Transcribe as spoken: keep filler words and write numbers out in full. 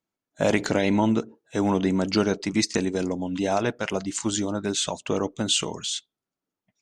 Eric Raymond è uno dei maggiori attivisti a livello mondiale per la diffusione del software open source.